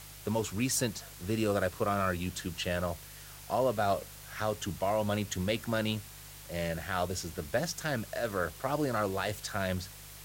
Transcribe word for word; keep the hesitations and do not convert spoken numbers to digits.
the most recent video that I put on our YouTube channel, all about how to borrow money to make money, and how this is the best time ever, probably in our lifetimes,